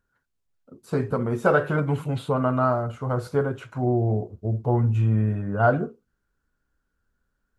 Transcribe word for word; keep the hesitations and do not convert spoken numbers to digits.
Sei também. Será que ele não funciona na churrasqueira, tipo o pão de alho?